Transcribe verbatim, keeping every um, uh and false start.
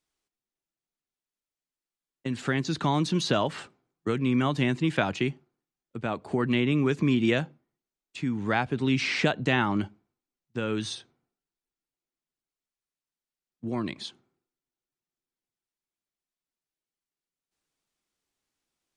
And Francis Collins himself wrote an email to Anthony Fauci about coordinating with media to rapidly shut down those warnings.